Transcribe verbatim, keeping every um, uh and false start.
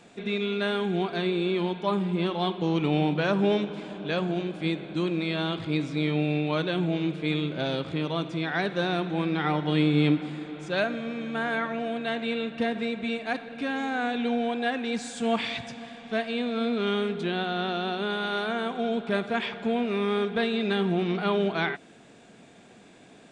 الله أن يطهر قلوبهم لهم في الدنيا خزي ولهم في الآخرة عذاب عظيم سماعون للكذب أكالون للسحت فإن جاءوك فاحكم بينهم أو أعلم